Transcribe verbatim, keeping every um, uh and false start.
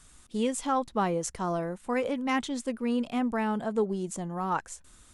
He is helped by his color, for it matches the green and brown of the weeds and rocks.